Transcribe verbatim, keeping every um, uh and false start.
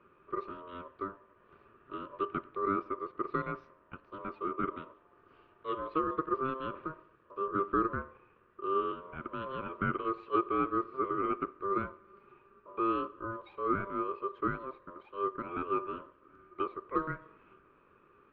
procedimiento en detectores de dos personas aquí en la ciudad de Armenia. El segundo procedimiento, de igual forma, en Armenia, en el barrio siete de agosto, se logró la captura de un ciudadano de dieciocho años conocido con el alias de Beso Pluma,